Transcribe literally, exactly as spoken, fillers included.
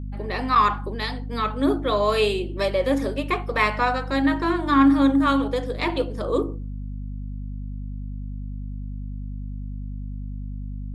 cũng đã ngọt cũng đã ngọt nước rồi. Vậy để tôi thử cái cách của bà coi coi, coi nó có ngon hơn không, rồi tôi thử áp dụng thử.